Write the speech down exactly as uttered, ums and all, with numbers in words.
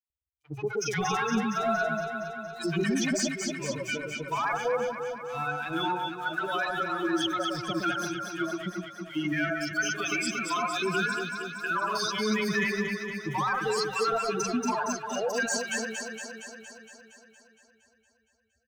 John, uh, is the New Testament book, the Bible. Uh, I know, I realize that we're discussing sometimes, you know, we have especially Eastern Orthodox, and all assuming that the Bible is split up into two parts, Old Testament